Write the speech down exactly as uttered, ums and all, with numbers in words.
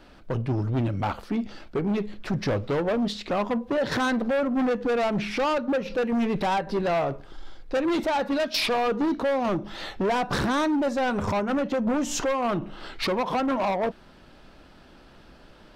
با دوربین مخفی ببینید تو جاده وای میستی که آقا بخند قربونت برم، شاد باش داری میری تعطیلات، داری میری تعطیلات، شادی کن، لبخند بزن، خانمتو بوس کن. شما خانم آقا